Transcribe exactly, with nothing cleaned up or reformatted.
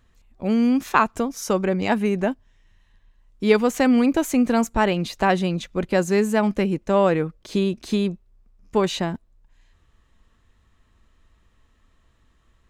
um fato sobre a minha vida. E eu vou ser muito, assim, transparente, tá, gente? Porque às vezes é um território que, que poxa...